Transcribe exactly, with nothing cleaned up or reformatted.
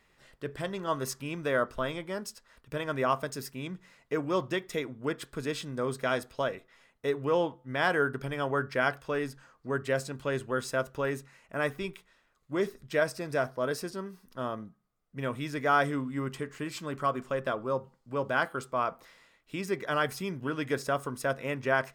depending on the scheme they are playing against, depending on the offensive scheme, it will dictate which position those guys play. It will matter depending on where Jack plays, where Justin plays, where Seth plays. And I think with Justin's athleticism, um, you know, he's a guy who you would t- traditionally probably play at that will will backer spot. He's a, and I've seen really good stuff from Seth and Jack